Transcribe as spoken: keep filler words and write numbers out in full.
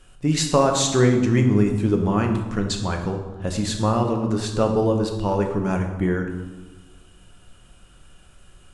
These thoughts strayed dreamily through the mind of Prince Michael as he smiled under the stubble of his polychromatic beard.